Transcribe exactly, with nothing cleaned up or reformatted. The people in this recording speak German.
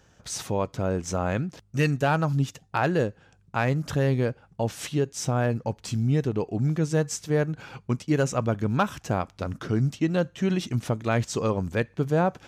Vorteil sein, denn da noch nicht alle Einträge auf vier Zeilen optimiert oder umgesetzt werden und ihr das aber gemacht habt, dann könnt ihr natürlich im Vergleich zu eurem Wettbewerb